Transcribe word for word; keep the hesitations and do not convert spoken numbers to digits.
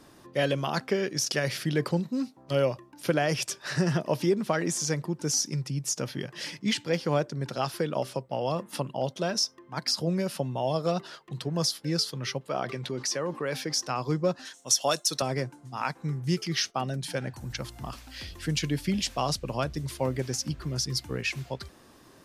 Geile Marke ist gleich viele Kunden? Naja, vielleicht. Auf jeden Fall ist es ein gutes Indiz dafür. Ich spreche heute mit Raphael Aufer-Bauer von Outlize, Max Runge vom Maurer und Thomas Friers von der Shopware-Agentur Xero-Graphics darüber, was heutzutage Marken wirklich spannend für eine Kundschaft macht. Ich wünsche dir viel Spaß bei der heutigen Folge des E-Commerce Inspiration Podcasts.